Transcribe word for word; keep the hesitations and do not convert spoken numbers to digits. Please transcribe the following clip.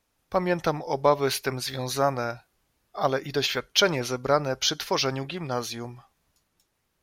Pamiętam obawy z tym związane, ale i doświadczenie zebrane przy tworzeniu gimnazjum.